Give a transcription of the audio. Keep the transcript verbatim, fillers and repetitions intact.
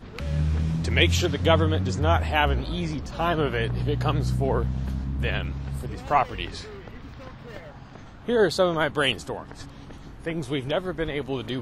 to make sure the government does not have an easy time of it if it comes for them, for these properties. Here are some of my brainstorms. Things we've never been able to do